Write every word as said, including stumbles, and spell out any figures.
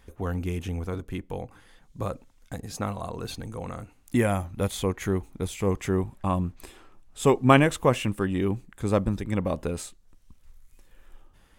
We're engaging with other people, but it's not a lot of listening going on. Yeah, that's so true. That's so true. Um, so my next question for you, because I've been thinking about this.